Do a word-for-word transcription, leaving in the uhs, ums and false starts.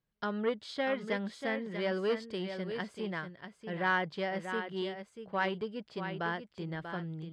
Amritsar ꯖꯪꯁꯟ railway station ꯑꯁꯤꯅ ꯔꯥꯖ꯭ꯌ ꯑꯁꯤꯒꯤ ꯈ꯭ꯋꯥꯏꯗꯒꯤ ꯆꯤꯟꯕ ꯇꯤꯟꯅꯐꯝꯅꯤ꯫